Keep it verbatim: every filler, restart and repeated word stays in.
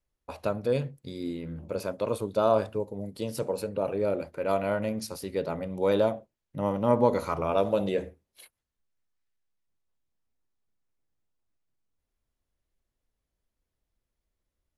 bastante y presentó resultados, estuvo como un quince por ciento arriba de lo esperado en earnings, así que también vuela. No, me- no me puedo quejar, la verdad, un buen día.